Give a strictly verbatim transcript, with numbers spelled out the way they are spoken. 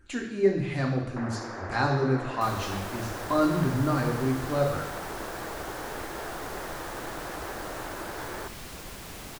Mister Ian Hamilton's Ballad of Hadji is undeniably clever.